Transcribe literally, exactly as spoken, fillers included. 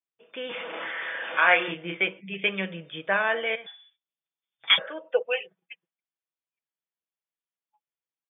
hai dise- disegno digitale, tutto quello.